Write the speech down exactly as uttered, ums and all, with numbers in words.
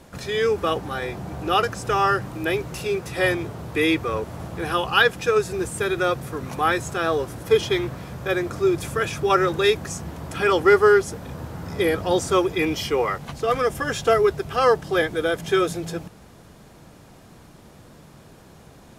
To you about my NauticStar nineteen ten bay boat and how I've chosen to set it up for my style of fishing that includes freshwater lakes, tidal rivers, and also inshore. So I'm going to first start with the power plant that I've chosen to